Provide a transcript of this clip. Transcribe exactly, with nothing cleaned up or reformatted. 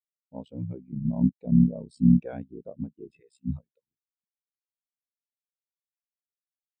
我想去元朗錦有線街，要搭乜嘢車先去到？